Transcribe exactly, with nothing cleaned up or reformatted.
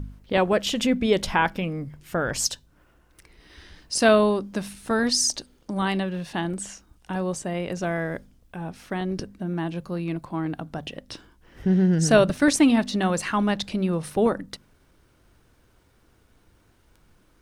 Yeah, what should you be attacking first? So the first line of defense, I will say, is our uh, friend, the magical unicorn, a budget. So the first thing you have to know is how much can you afford?